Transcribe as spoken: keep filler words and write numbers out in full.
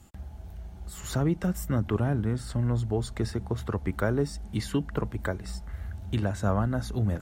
Sus hábitats naturales son los bosques secos tropicales y subtropicales, y las sabanas húmedas.